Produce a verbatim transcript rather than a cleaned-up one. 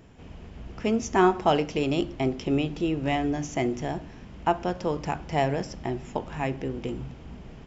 Queenstown Polyclinic and Community Wellness Centre Upper Toh Tuck Terrace and Fook Hai Building